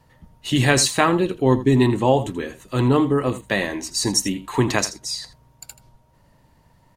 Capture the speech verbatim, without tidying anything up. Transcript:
He has founded or been involved with a number of bands since the Quintessence.